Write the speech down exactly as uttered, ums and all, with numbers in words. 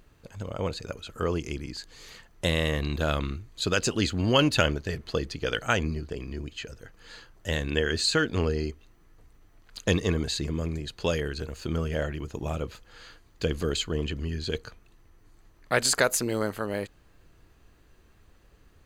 I, know, I want to say that was early eighties. And um, so that's at least one time that they had played together. I knew they knew each other. And there is certainly an intimacy among these players and a familiarity with a lot of diverse range of music. I just got some new information.